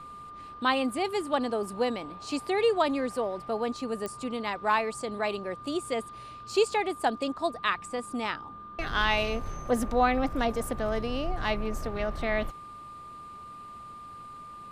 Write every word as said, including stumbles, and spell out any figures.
Mayan Ziv is one of those women. She's thirty-one years old, but when she was a student at Ryerson writing her thesis, she started something called Access Now. I was born with my disability. I've used a wheelchair